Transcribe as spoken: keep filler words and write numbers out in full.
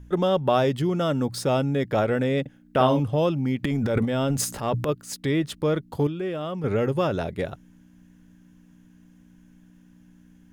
માં બાયજુના નુકસાનને કારણે ટાઉનહોલ મીટિંગ દરમિયાન સ્થાપક સ્ટેજ પર ખુલ્લેઆમ રડવા લાગ્યા.